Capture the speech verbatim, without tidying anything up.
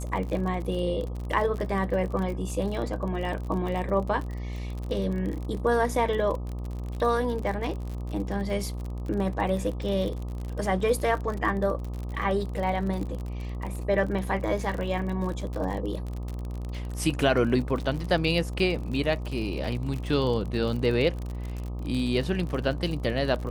al tema de algo que tenga que ver con el diseño, o sea, como la, como la ropa, eh, y puedo hacerlo todo en internet. Entonces me parece que, o sea, yo estoy apuntando ahí claramente, así, pero me falta desarrollarme mucho todavía. Sí, claro, lo importante también es que mira que hay mucho de dónde ver, y eso es lo importante del internet,